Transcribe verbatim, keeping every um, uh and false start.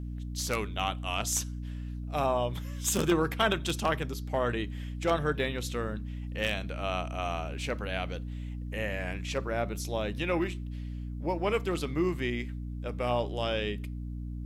so not us. Um, so they were kind of just talking at this party. John heard Daniel Stern and uh, uh, Shepard Abbott, and Shepard Abbott's like, you know, we sh- what what if there was a movie about like